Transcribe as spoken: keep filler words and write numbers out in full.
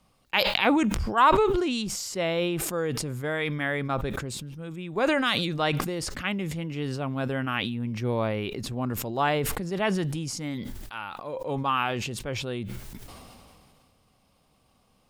I, I would probably say for It's a Very Merry Muppet Christmas Movie, whether or not you like this kind of hinges on whether or not you enjoy It's a Wonderful Life, because it has a decent uh, homage, especially